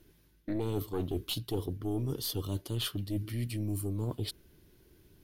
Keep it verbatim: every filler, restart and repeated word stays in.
L'œuvre de Peter Bohm se rattache au début du mouvement expressionniste.